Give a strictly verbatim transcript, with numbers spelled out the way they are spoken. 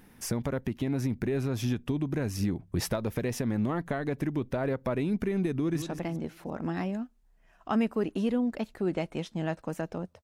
são para pequenas empresas de todo o Brasil. O Estado oferece a menor carga tributária para empreendedores. A brand formája, amikor írunk egy küldetésnyilatkozatot.